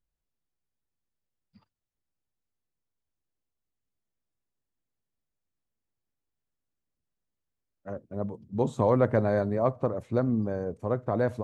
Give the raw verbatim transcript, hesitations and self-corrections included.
انا ب- بص هقول لك، انا يعني اكتر افلام آه، اتفرجت عليها في